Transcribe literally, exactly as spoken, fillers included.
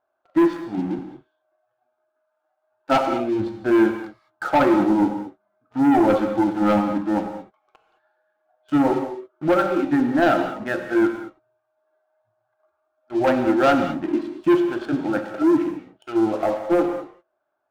This means that is the coil will grow as it goes around the drum. So what I need to do now to get the, the wind around is just a simple extrusion. So I'll put